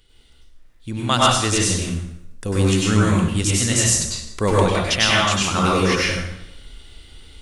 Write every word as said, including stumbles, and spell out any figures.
You must visit him, though in his room he is innocent, broke like a challenge from Alyosha.